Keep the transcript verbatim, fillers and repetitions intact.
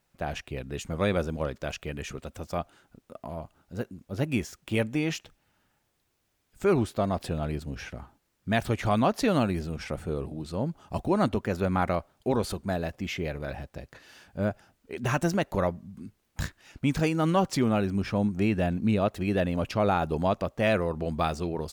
kérdés, mert valójában ez egy moralitás kérdés volt. Tehát az, a, a, az egész kérdést fölhúzta a nacionalizmusra. Mert hogyha a nacionalizmusra fölhúzom, akkor onnantól kezdve már a oroszok mellett is érvelhetek. De hát ez mekkora... Mintha én a nacionalizmusom véden, miatt védeném a családomat a terrorbombázó orosz